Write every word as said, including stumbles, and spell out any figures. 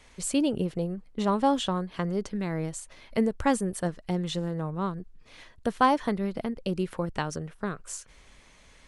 The preceding evening, Jean Valjean handed to Marius, in the presence of M. Gillenormand, the five hundred and eighty-four thousand francs.